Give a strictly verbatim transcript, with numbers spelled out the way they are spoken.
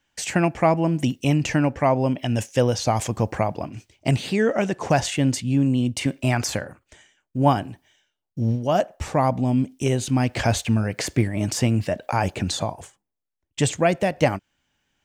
external problem, the internal problem, and the philosophical problem. And here are the questions you need to answer. One, what problem is my customer experiencing that I can solve? Just write that down.